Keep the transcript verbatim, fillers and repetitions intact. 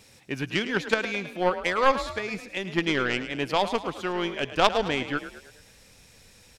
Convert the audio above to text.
is a junior studying for aerospace engineering and is also pursuing a double major